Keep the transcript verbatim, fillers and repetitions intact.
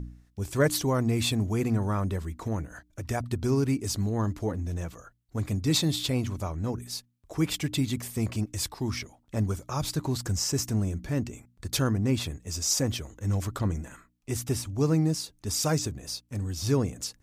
With threats to our nation waiting around every corner, adaptability is more important than ever. When conditions change without notice, quick strategic thinking is crucial. And with obstacles consistently impending, determination is essential in overcoming them. It's this willingness, decisiveness, and resilience